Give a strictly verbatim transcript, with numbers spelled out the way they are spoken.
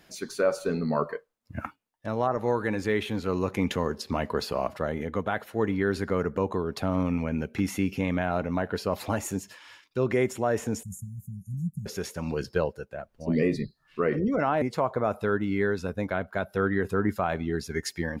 success in the market. Yeah. And a lot of organizations are looking towards Microsoft, right? You go back forty years ago to Boca Raton when the P C came out and Microsoft licensed, Bill Gates licensed, the system was built at that point. It's amazing. Right. And you and I, you talk about thirty years. I think I've got thirty or thirty-five years of experience.